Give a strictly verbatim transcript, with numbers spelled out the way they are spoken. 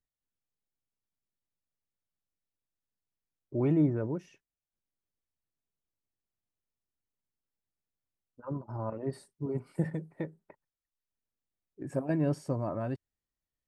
ويلي ذا بوش. يا نهار اسود. ثواني يا اسطى، مع- معلش.